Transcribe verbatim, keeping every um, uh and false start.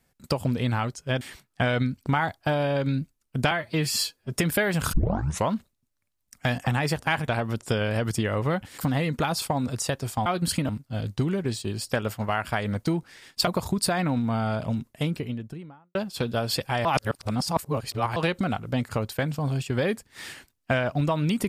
Toch om de inhoud. Hè. Um, maar um, daar is Tim Ferriss een g- van. Uh, en hij zegt eigenlijk, daar hebben we het, uh, hebben we het hier over. Van hey, in plaats van het zetten van misschien om uh, doelen, dus stellen van waar ga je naartoe, zou het wel goed zijn om, uh, om één keer in de drie maanden, zodat hij dan een algoritme, nou daar ben ik een groot fan van, zoals je weet, uh, om dan niet te